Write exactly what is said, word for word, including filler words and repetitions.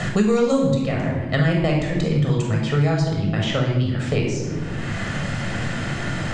We were alone together, and I begged her to indulge my curiosity by showing me her face.